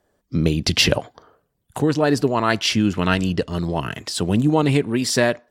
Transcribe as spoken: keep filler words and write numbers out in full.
made to chill. Coors Light is the one I choose when I need to unwind. So when you want to hit reset,